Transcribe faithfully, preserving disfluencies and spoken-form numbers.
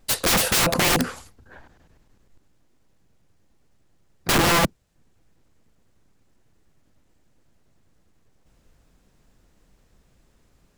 Fala comigo.